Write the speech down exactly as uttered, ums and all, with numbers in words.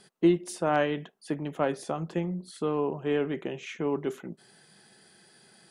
each side signifies something. So here we can show different